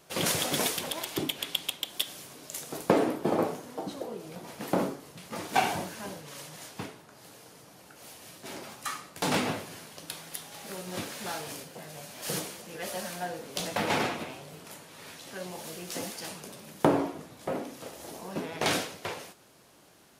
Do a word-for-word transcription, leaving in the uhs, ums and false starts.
thì bé sẽ thành lời thì bé thôi một đi chân chân ôi nè